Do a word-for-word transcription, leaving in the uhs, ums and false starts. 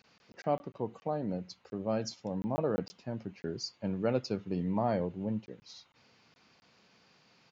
The tropical climate provides for moderate temperatures and relatively mild winters.